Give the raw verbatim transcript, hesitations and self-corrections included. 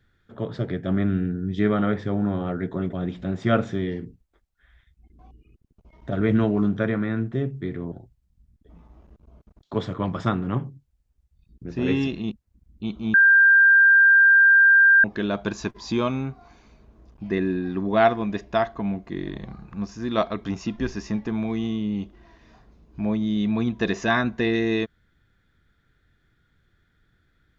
cosas que también llevan a veces a uno a, recon- a distanciarse, tal vez no voluntariamente, pero cosas que van pasando, ¿no? Me parece. Sí, y, y, y como que la percepción del lugar donde estás, como que, no sé si lo- al principio se siente muy, muy, muy interesante,